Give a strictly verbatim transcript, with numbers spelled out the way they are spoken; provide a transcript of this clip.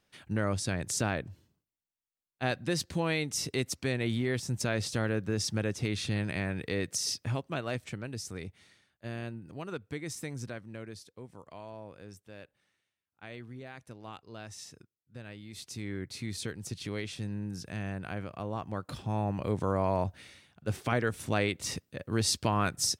neuroscience side. At this point, it's been a year since I started this meditation, and it's helped my life tremendously. And one of the biggest things that I've noticed overall is that I react a lot less than I used to to certain situations, and I've a lot more calm overall. The fight or flight response